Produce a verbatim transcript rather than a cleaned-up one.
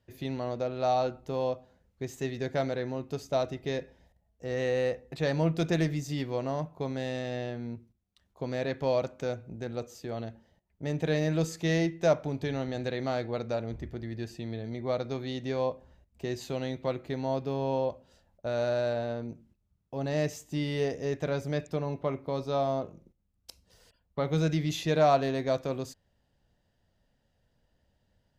filmano dall'alto, queste videocamere molto statiche, e, cioè è molto televisivo, no? Come, come report dell'azione. Mentre nello skate, appunto, io non mi andrei mai a guardare un tipo di video simile. Mi guardo video che sono in qualche modo eh, onesti e, e trasmettono un qualcosa, qualcosa di viscerale legato allo skate.